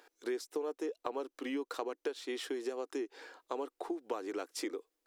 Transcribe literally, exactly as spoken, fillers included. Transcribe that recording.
রেস্তোরাঁতে আমার প্রিয় খাবারটা শেষ হয়ে যাওয়াতে আমার খুব বাজে লাগছিল।